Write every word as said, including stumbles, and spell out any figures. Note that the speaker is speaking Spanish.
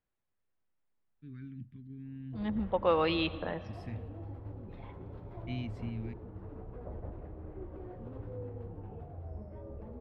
Igual un poco, Es un poco egoísta eso. no sé. Sí, sí, igual.